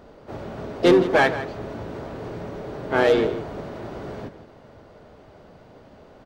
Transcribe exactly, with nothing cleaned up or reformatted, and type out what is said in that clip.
In fact, I